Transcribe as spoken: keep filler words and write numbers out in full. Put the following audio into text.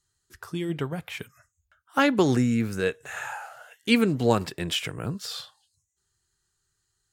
clear direction? I believe that even blunt instruments